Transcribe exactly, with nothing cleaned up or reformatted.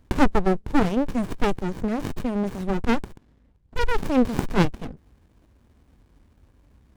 capable of playing his faithlessness to Missus Roper never seemed to strike him.